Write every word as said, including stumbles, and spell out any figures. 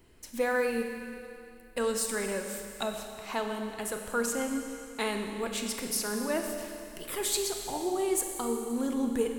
It's very illustrative of Helen as a person and what she's concerned with, because she's always a little bit